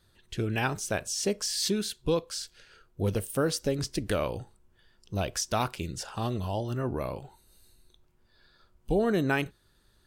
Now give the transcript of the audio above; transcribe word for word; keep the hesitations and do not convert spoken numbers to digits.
to announce that six Seuss books were the first things to go, like stockings hung all in a row. Born in nineteen